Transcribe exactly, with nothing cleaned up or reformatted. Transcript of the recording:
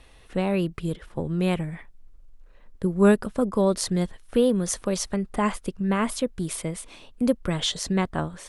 Very beautiful mirror. The work of a goldsmith famous for his fantastic masterpieces in the precious metals.